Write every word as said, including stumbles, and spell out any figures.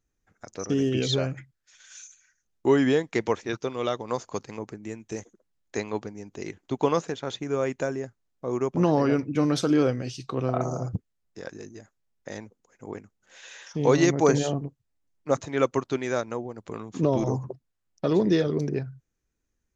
La Torre de Sí, Pisa. eso. Muy bien, que por cierto no la conozco, tengo pendiente, tengo pendiente ir. ¿Tú conoces? ¿Has ido a Italia, a Europa en No, yo, general? yo no he salido de México, la Ah, verdad. ya, ya, ya. Bueno, bueno, bueno. Sí, no, Oye, no he pues tenido. no has tenido la oportunidad, ¿no? Bueno, pues en un No, futuro. algún Sí. día, algún día.